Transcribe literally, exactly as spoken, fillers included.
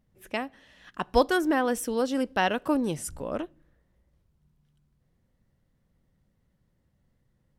A potom sme ale súložili pár rokov neskôr.